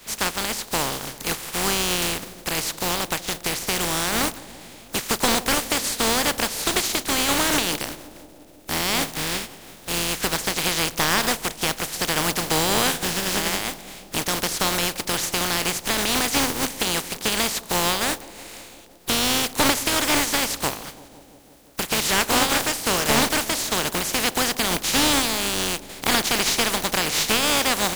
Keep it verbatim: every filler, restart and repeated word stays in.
estava na escola. Eu fui para a escola a partir do terceiro ano e fui como professora para substituir uma amiga, né? E fui bastante rejeitada porque a professora era muito boa, né? Então o pessoal meio que torceu o nariz para mim, mas enfim, eu fiquei na escola e comecei a organizar a escola. Porque já como professora. Como professora. Comecei a ver coisa que não tinha e é, não tinha lixeira, vamos comprar lixeira, vamos